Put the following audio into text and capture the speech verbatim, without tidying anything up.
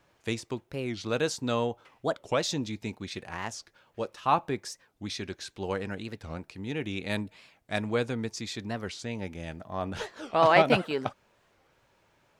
Facebook page. Let us know what questions you think we should ask, what topics we should explore in our Evaton community, and and whether Mitzi should never sing again on. Oh, I think you.